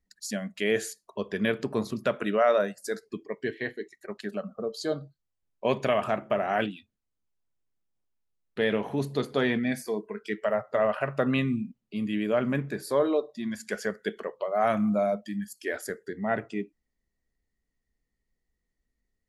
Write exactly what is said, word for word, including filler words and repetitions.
que es o tener tu consulta privada y ser tu propio jefe, que creo que es la mejor opción, o trabajar para alguien. Pero justo estoy en eso, porque para trabajar también individualmente solo, tienes que hacerte propaganda, tienes que hacerte marketing.